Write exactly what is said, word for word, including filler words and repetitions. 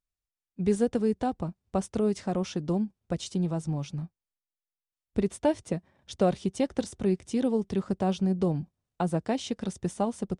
Без этого этапа построить хороший дом почти невозможно. Представьте, что архитектор спроектировал трехэтажный дом, а заказчик расписался под